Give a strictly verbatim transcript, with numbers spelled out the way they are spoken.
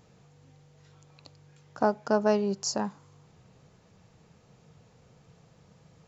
как говорится